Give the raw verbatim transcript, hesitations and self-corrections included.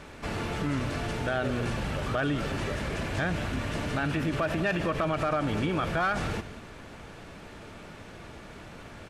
hmm, dan Bali. Eh? Nah, antisipasinya di Kota Mataram ini, maka